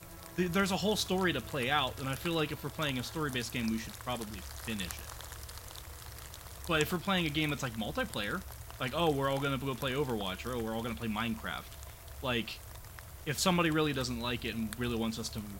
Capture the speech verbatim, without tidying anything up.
there's a whole story to play out, and I feel like if we're playing a story-based game, we should probably finish it. But if we're playing a game that's like multiplayer, like, oh, we're all gonna go play Overwatch, or oh, we're all gonna play Minecraft, like, if somebody really doesn't like it and really wants us to move